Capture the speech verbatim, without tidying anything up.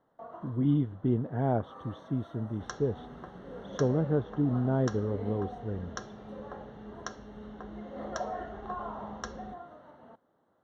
We've been asked to cease and desist, so let us do neither of those things.